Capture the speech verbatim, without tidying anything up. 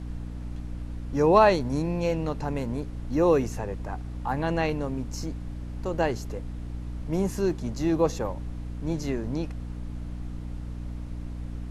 弱い人間のために用意された贖いの道と題して、民数記じゅうご章にじゅうに